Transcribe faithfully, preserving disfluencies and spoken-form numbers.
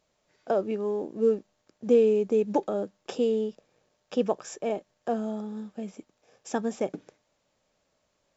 uh we will will they they book a K K box at uh where is it somerset